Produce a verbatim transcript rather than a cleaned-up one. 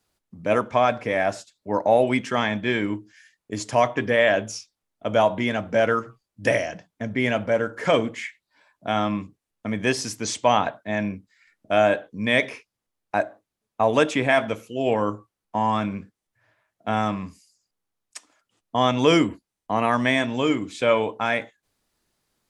better podcast where all we try and do is talk to dads about being a better dad and being a better coach. Um, I mean, this is the spot. And uh, Nick, I, I'll let you have the floor on, um, on Lou, on our man Lou. So I,